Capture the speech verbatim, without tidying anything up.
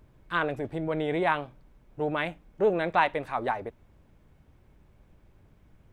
อ่านหนังสือพิมพ์วันนี้หรือยังรู้ไหมเรื่องนั้นกลายเป็นข่าวใหญ่ไป